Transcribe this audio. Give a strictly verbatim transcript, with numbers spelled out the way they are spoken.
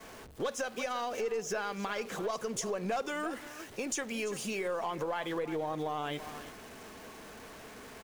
What's up, y'all? It is uh, Mike. Welcome to another interview here on Variety Radio Online.